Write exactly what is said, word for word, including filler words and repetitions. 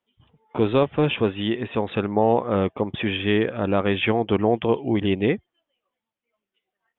Kossoff choisit essentiellement comme sujet la région de Londres où il est né.